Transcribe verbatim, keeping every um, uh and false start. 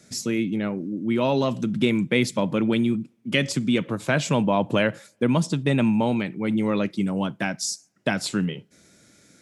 Obviously, you know, we all love the game of baseball, but when you get to be a professional ball player, there must have been a moment when you were like, you know what, that's that's for me.